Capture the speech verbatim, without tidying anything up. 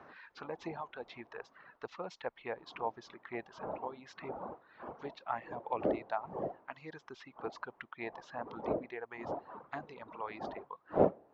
So let's see how to achieve this. The first step here is to obviously create this employees table, which I have already done. And here is the S Q L script to create the sample D B database and the employees table.